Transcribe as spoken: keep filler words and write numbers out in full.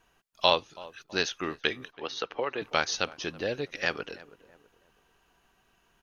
of this grouping was supported by some genetic evidence.